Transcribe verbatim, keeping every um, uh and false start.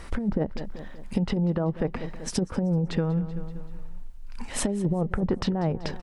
Print it, continued Elphick, still clinging to him. Say you won't print it tonight.